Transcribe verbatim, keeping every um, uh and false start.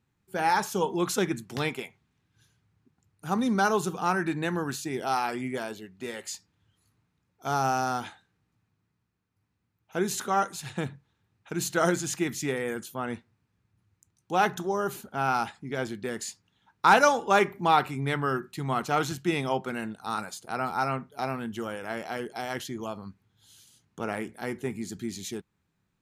fast, so it looks like it's blinking. How many medals of honor did Nimmer receive? Ah, you guys are dicks. Uh, how do stars? How do stars escape C I A? That's funny. Black Dwarf. Ah, you guys are dicks. I don't like mocking Nimmer too much. I was just being open and honest. I don't. I don't. I don't enjoy it. I. I, I actually love him, but I. I think he's a piece of shit.